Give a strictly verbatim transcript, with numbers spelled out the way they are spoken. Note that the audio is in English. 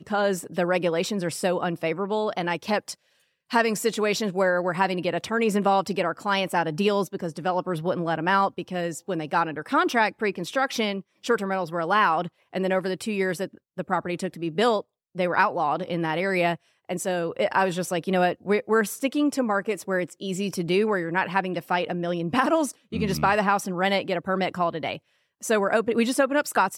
because the regulations are so unfavorable. And I kept having situations where we're having to get attorneys involved to get our clients out of deals because developers wouldn't let them out, because when they got under contract pre-construction, short-term rentals were allowed. And then over the two years that the property took to be built, they were outlawed in that area. And so it, I was just like, you know what, we're, we're sticking to markets where it's easy to do, where you're not having to fight a million battles. You can mm-hmm. just buy the house and rent it, get a permit, call it a day. So we're open. We just opened up Scottsdale